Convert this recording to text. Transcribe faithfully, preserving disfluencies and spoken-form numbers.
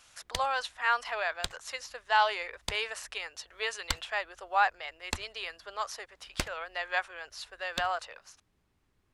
Explorers found, however, that since the value of beaver skins had risen in trade with the white men, these Indians were not so particular in their reverence for their relatives.